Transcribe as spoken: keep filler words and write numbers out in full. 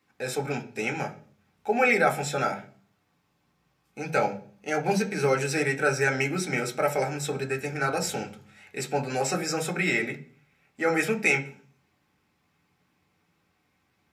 é sobre um tema, como ele irá funcionar? Então, em alguns episódios eu irei trazer amigos meus para falarmos sobre determinado assunto, expondo nossa visão sobre ele, e ao mesmo tempo